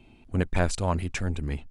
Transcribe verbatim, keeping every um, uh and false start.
When it passed on, he turned to me.